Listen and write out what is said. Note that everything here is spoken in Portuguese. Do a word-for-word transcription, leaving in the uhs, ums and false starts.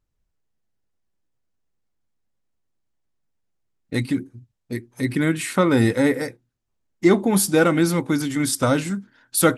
É que, é, é que nem eu te falei. É, é- eu considero a mesma coisa de um estágio, só